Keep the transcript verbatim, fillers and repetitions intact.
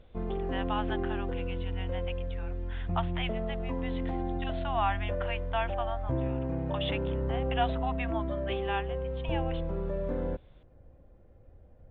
Ve bazen karaoke gecelerine de gidiyorum. Aslında evimde bir müzik stüdyosu var. Benim kayıtlar falan alıyorum. O şekilde biraz hobi modunda ilerlediği için yavaş